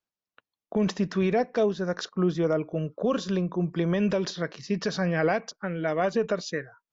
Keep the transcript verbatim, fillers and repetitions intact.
Constituirà causa d'exclusió del concurs l'incompliment dels requisits assenyalats en la base tercera.